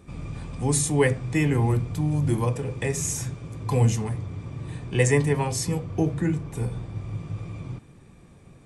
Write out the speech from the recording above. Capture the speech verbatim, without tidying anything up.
Vous souhaitez le retour de votre ex-conjoint. Les interventions occultes.